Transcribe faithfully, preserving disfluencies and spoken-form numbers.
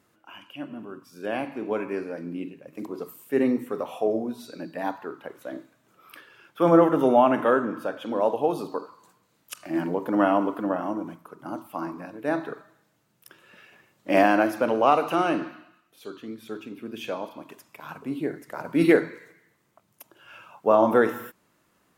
I can't remember exactly what it is I needed. I think it was a fitting for the hose, an adapter type thing. So I went over to the lawn and garden section where all the hoses were. And looking around, looking around, and I could not find that adapter. And I spent a lot of time searching, searching through the shelves. I'm like, it's got to be here. It's got to be here. Well, I'm very